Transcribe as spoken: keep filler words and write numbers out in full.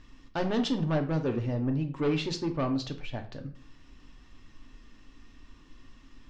I mentioned my brother to him, and he graciously promised to protect him.